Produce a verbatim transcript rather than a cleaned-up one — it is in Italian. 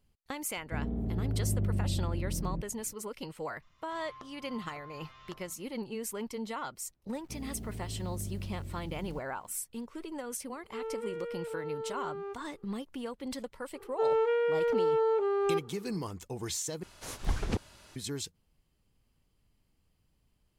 I'm Sandra, and I'm just the professional your small business was looking for. But you didn't hire me because you didn't use LinkedIn Jobs. LinkedIn has professionals you can't find anywhere else, including those who aren't actively looking for a new job, but might be open to the perfect role, like me. In a given month, over seven users